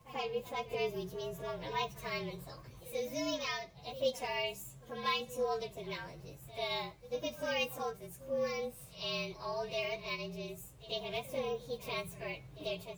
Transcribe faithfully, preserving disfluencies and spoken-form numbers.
five reflectors, which means longer lifetime, and so on. So zooming out, F H Rs combine two older technologies. The liquid fluoride salts as coolants and all their advantages. They have excellent heat transfer. They're